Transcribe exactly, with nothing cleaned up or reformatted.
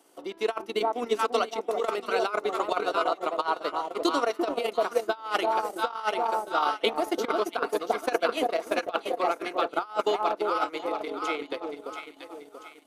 di tirarti dei pugni sotto la cintura mentre l'arbitro guarda dall'altra parte e tu dovrai star lì a incassare, incassare, incassare. E in queste circostanze non ci serve a niente essere particolarmente bravo, particolarmente intelligente.